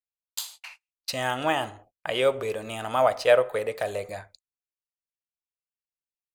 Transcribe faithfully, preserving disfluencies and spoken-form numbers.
Ceng angwen aye obedo nino ma wacito kwede ka lega.